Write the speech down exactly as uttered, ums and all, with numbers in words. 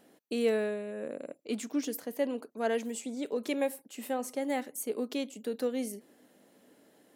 Et, euh, et du coup, je stressais. Donc voilà, je me suis dit, ok meuf, tu fais un scanner, c'est ok, tu t'autorises